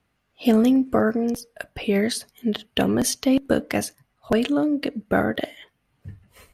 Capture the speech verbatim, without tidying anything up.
Hillenburgen appears in the Domesday Book as Hoylungeberde.